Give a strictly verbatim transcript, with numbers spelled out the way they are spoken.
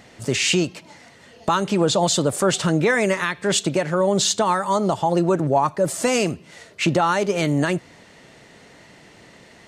The Chic. Banki was also the first Hungarian actress to get her own star on the Hollywood Walk of Fame. She died in nineteen